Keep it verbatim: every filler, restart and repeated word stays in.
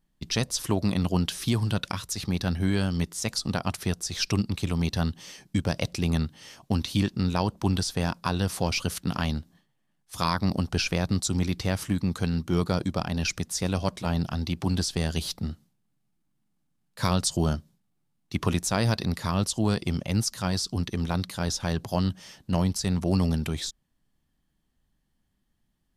Die Jets flogen in rund vierhundertachtzig Metern Höhe mit sechshundertvierzig Stundenkilometern über Ettlingen und hielten laut Bundeswehr alle Vorschriften ein. Fragen und Beschwerden zu Militärflügen können Bürger über eine spezielle Hotline an die Bundeswehr richten. Karlsruhe. Die Polizei hat in Karlsruhe im Enzkreis und im Landkreis Heilbronn neunzehn Wohnungen durchsucht.